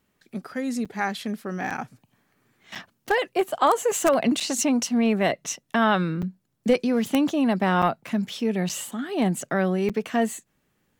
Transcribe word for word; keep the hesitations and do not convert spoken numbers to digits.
and crazy passion for math. But it's also so interesting to me that um, that you were thinking about computer science early, because